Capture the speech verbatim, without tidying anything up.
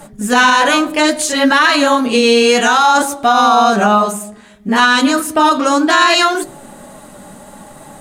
za rękę trzymają i roz po roz na nią spoglądają.